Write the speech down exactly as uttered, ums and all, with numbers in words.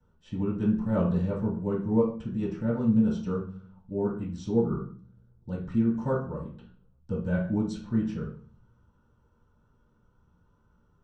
She would have been proud to have her boy grow up to be a traveling minister or exhorter, like Peter Cartwright, the backwoods preacher.